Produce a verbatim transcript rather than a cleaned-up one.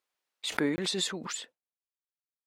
spøgelseshus